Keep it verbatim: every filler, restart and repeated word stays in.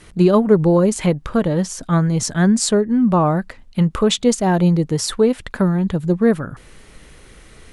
The older boys had put us on this uncertain bark and pushed us out into the swift current of the river.